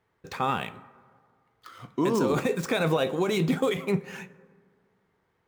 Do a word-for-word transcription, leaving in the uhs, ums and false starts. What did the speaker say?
time. Ooh. And so it's kind of like, what are you doing?